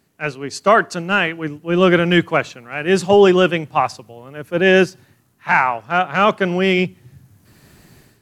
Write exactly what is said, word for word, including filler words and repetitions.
as we start tonight, we, we look at a new question, right? Is holy living possible? And if it is, how? How, how can we